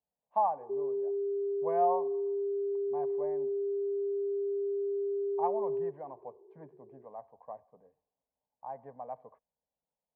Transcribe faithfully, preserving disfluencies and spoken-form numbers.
Hallelujah. Well, my friends, I want to give you an opportunity to give your life to Christ today. I gave my life to Christ.